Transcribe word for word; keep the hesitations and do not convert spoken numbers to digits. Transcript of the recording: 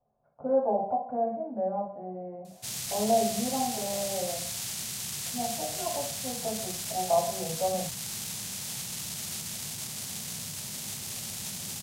그래도 어떻게 힘내야지. 원래 일이란 게 그냥 속하고 싶을 때도 있고, 나도 예전에